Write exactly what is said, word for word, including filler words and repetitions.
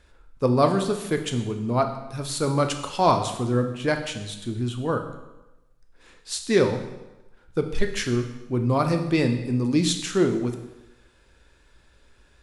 The lovers of fiction would not have so much cause for their objections to his work. Still, the picture would not have been in the least true with